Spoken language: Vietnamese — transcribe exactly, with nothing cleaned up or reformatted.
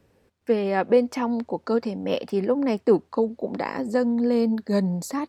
Về bên trong của cơ thể mẹ thì lúc này tử cung cũng đã dâng lên gần sát